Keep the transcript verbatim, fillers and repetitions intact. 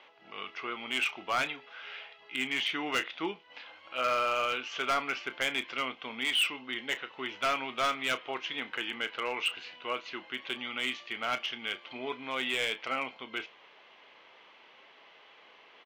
čujemo Nišku banju i Niš je uvek tu. sedamnaest stepeni trenutno u Nišu i nekako iz dana u dan ja počinjem kad je meteorološka situacija u pitanju na isti način, tmurno je, trenutno bez